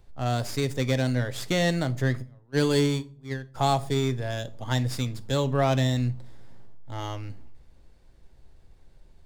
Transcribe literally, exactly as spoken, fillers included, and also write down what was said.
uh, see if they get under our skin. I'm drinking a really weird coffee that behind the scenes Bill brought in. Um,